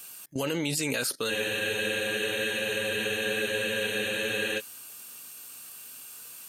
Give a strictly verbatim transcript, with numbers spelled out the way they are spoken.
One amusing explanation.